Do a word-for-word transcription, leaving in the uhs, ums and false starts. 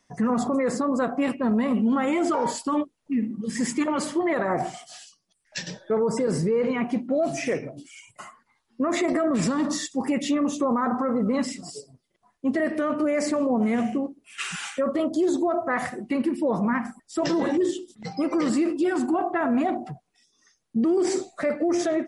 que nós começamos a ter também uma exaustão dos sistemas funerários, para vocês verem a que ponto chegamos. Não chegamos antes porque tínhamos tomado providências. Entretanto, esse é o momento que eu tenho que esgotar, eu tenho que informar sobre o risco, inclusive, de esgotamento dos recursos sanitários.